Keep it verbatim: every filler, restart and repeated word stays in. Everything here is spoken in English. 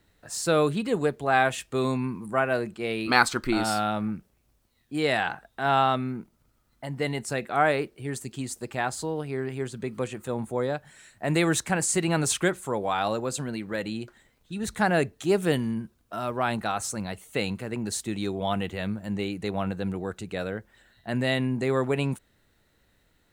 So he did Whiplash, boom, right out of the gate. Masterpiece. Um, yeah. Um, and then it's like, all right, here's the keys to the castle. Here, here's a big budget film for you. And they were kind of sitting on the script for a while. It wasn't really ready. He was kind of given uh, Ryan Gosling, I think. I think the studio wanted him, and they, they wanted them to work together. And then they were winning